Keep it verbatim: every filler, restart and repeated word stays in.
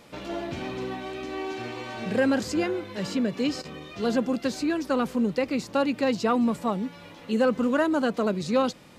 Remerciem, així mateix, les aportacions de la Fonoteca Històrica Jaume Font i del programa de televisió